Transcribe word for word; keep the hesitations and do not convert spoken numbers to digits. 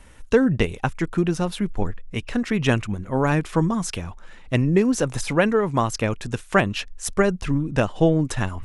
Third day after Kutuzov's report, a country gentleman arrived from Moscow, and news of the surrender of Moscow to the French spread through the whole town.